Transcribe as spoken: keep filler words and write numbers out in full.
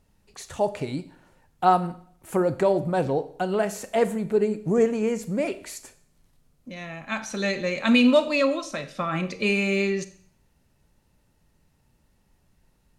mixed hockey um, for a gold medal unless everybody really is mixed. Yeah, absolutely. I mean, what we also find is